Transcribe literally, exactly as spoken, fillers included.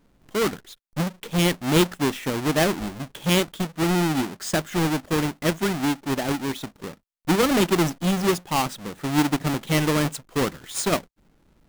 Reporters, we can't make this show without you. We can't keep bringing you exceptional reporting every week without your support. We want to make it as easy as possible for you to become a Canadaland supporter. So,